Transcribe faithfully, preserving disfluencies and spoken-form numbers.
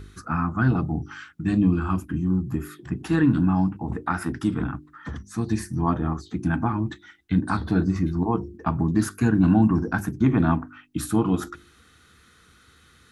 are available, then you will have to use the, the carrying amount of the asset given up. So this is what I was speaking about, and actually this is what about this carrying amount of the asset given up is what was